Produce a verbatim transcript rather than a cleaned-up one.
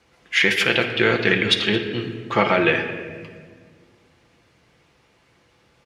Chefredakteur der Illustrierten Koralle.